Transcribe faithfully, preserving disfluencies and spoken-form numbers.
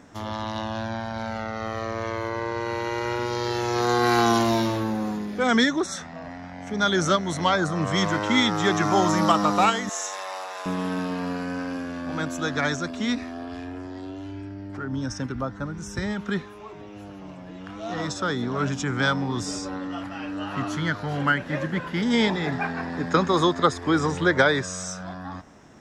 Bem, amigos, finalizamos mais um vídeo aqui, dia de voos em Batatais. Momentos legais aqui. Turminha sempre bacana de sempre. É isso aí, hoje tivemos Ritinha com o Marquinhos de biquíni e tantas outras coisas legais.